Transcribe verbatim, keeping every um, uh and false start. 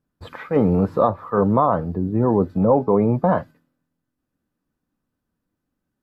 strings of her mind there was no going back.